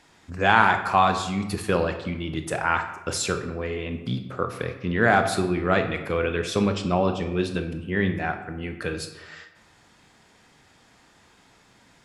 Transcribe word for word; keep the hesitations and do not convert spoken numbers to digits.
that caused you to feel like you needed to act a certain way and be perfect. And you're absolutely right, Nakota. There's so much knowledge and wisdom in hearing that from you, because